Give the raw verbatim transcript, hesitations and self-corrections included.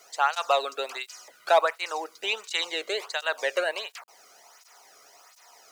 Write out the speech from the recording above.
చాలా బాగుంటుంది. కాబట్టి నువ్వు టీమ్ చేంజ్ అయితే చాలా బెటర్ అని